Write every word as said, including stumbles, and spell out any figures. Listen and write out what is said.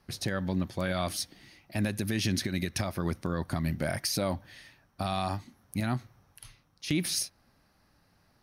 was terrible in the playoffs, and that division's going to get tougher with Burrow coming back. So, uh, you know, Chiefs,